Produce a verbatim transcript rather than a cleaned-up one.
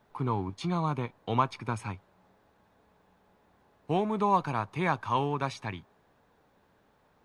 区の内側でお待ちください。ホームドアから手や顔を出したり、